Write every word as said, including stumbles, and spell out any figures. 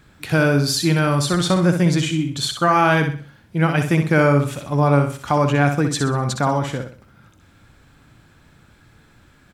Because, you know, sort of some of the things that you describe, you know, I think of a lot of college athletes who are on scholarship.